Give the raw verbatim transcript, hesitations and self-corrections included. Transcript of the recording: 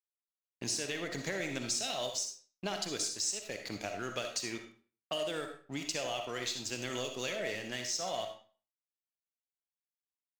And so they were comparing themselves, not to a specific competitor, but to other retail operations in their local area. And they saw